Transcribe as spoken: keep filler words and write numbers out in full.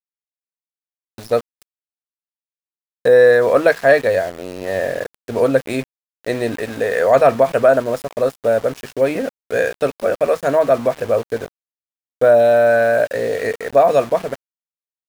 بالضبط. آآ وأقول لك حاجة يعني كنت باقول لك إيه، إن ال ال القعاد على البحر بقى لمّا مثلًا خلاص ب بامشي شوية ب تلقائي خلاص هنقعد على البحر بقى وكده. ف آآ باقعد على البحر ب